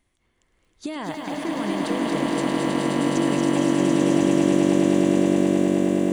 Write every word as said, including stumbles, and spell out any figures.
Yeah, everyone enjoyed it.